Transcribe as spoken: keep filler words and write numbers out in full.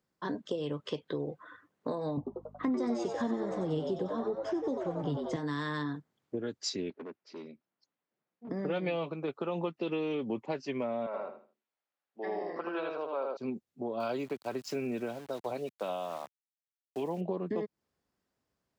함께 이렇게 또 어 한 잔씩 하면서 얘기도 하고 풀고 그런 게 있잖아. 그렇지, 그렇지. 음. 그러면 근데 그런 것들을 못 하지만 뭐 음. 프리랜서가 좀 뭐 아이들 가르치는 일을 한다고 하니까 고런 거를 또 음.